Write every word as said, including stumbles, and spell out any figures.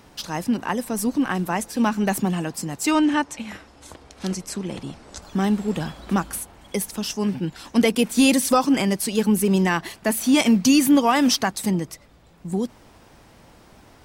Streifen und alle versuchen, einem weiszumachen, dass man Halluzinationen hat. Ja. Hören Sie zu, Lady. Mein Bruder, Max, ist verschwunden. Und er geht jedes Wochenende zu Ihrem Seminar, das hier in diesen Räumen stattfindet. Wo